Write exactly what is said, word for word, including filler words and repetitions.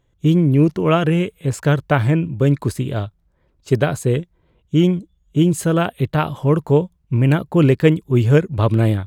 ᱤᱧ ᱧᱩᱛ ᱚᱲᱟᱜ ᱨᱮ ᱮᱥᱠᱟᱨ ᱛᱟᱦᱮᱱ ᱵᱟᱹᱧ ᱠᱩᱥᱤᱭᱟᱜᱼᱟ ᱪᱮᱫᱟᱜ ᱥᱮ ᱤᱧ ᱤᱧ ᱥᱟᱞᱟᱜ ᱮᱴᱟᱜ ᱦᱚᱲ ᱠᱚ ᱢᱮᱱᱟᱜ ᱠᱚ ᱞᱮᱠᱟᱧ ᱩᱭᱦᱟᱹᱨ ᱵᱷᱟᱵᱱᱟᱭᱟ ᱾